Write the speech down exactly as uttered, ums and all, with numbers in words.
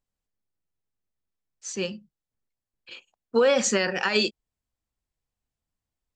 Sí, puede ser. Hay,